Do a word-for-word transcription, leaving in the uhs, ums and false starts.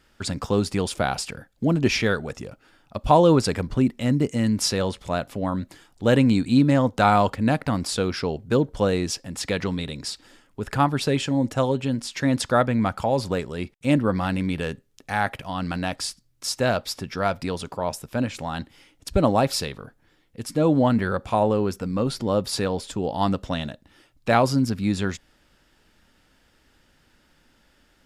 and close deals faster. Wanted to share it with you. Apollo is a complete end-to-end sales platform, letting you email, dial, connect on social, build plays, and schedule meetings. With conversational intelligence transcribing my calls lately and reminding me to act on my next steps to drive deals across the finish line, it's been a lifesaver. It's no wonder Apollo is the most loved sales tool on the planet. Thousands of users